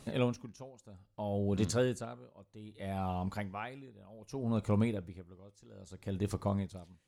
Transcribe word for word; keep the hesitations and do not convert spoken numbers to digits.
eller undskyld, torsdag, og det er tredje etape, og det er omkring Vejle, det er over to hundrede kilometer, vi kan vel godt tillade os at kalde det for kongeetappen.